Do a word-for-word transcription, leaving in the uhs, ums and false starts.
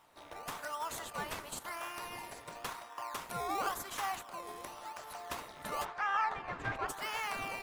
Рушишь мои мечты, освещаешь путь, а меня бьешь мосты.